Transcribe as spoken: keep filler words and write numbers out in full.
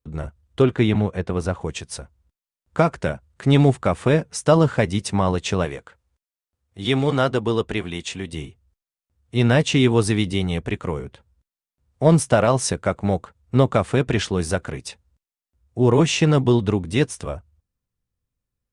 только ему этого захочется. Как-то к нему в кафе стало ходить мало человек. Ему надо было привлечь людей. Иначе его заведение прикроют. Он старался как мог, но кафе пришлось закрыть. У Рощина был друг детства,